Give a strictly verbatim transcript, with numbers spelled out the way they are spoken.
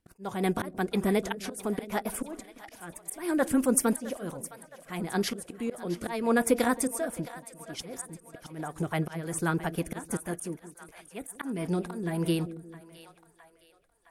Noch einen Breitband-Internetanschluss von B K F holt, spart zweihundertfünfundzwanzig Euro. Keine Anschlussgebühr und drei Monate gratis surfen. Die schnellsten bekommen auch noch ein Wireless-LAN-Paket gratis dazu. Jetzt anmelden und online gehen.